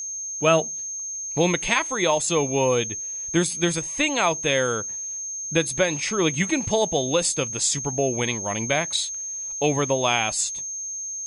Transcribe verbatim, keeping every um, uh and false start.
Well, well, McCaffrey also would. There's there's a thing out there that's been true. Like, you can pull up a list of the Super Bowl winning running backs over the last